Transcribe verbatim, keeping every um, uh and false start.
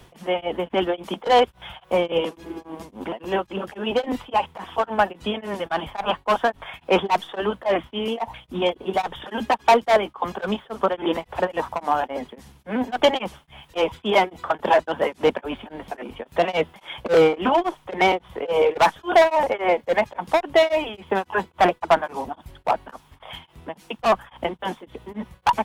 desde, desde el veintitrés, eh, lo, lo que evidencia esta forma que tienen de manejar las cosas es la absoluta desidia y, y la absoluta falta de compromiso por el bienestar de los comodorenses. ¿Mm? No tenés eh, cien contratos de, de provisión de servicios, tenés eh, luz, tenés eh, basura, eh, tenés transporte y se me puede estar escapando algunos, cuatro. ¿Me explico? Entonces,